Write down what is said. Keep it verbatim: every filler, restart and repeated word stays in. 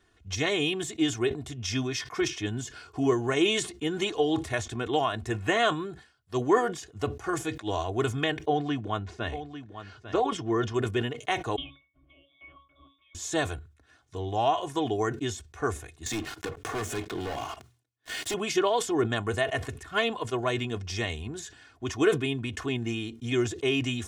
James is written to Jewish Christians who were raised in the Old Testament law, and to them, the words, the perfect law, would have meant only one thing. Only one thing. Those words would have been an echo. Seven, the law of the Lord is perfect. You see, the perfect law. See, we should also remember that at the time of the writing of James, which would have been between the years A D